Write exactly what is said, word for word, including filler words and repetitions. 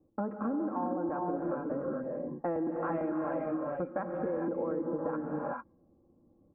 Like, I'm an all or nothing kind of person, and I am like perfection or disaster.